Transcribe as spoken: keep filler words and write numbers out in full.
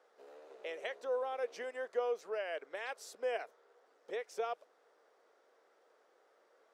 And Hector Arana Junior goes red. Matt Smith picks up